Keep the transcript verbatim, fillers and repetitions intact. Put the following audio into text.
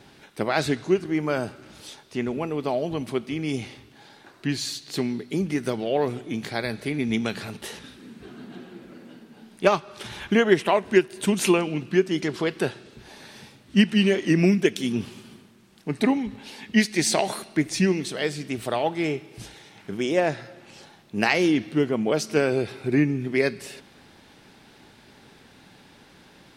Der war also gut, wie man den einen oder anderen von denen bis zum Ende der Wahl in Quarantäne nehmen kann. Ja, liebe Stadtbierzuzler und Biertegelfalter, ich bin ja immun dagegen. Und darum ist die Sache bzw. die Frage, wer neue Bürgermeisterin wird,